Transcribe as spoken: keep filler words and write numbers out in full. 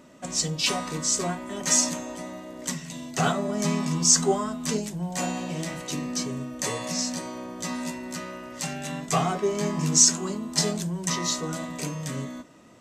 and checkered slats, bowing and squawking, running after tidbits, bobbing and squinting just like a